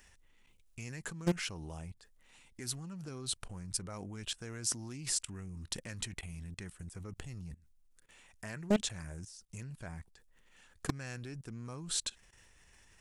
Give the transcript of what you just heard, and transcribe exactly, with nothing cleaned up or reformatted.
in a commercial light, is one of those points about which there is least room to entertain a difference of opinion, and which has, in fact, commanded the most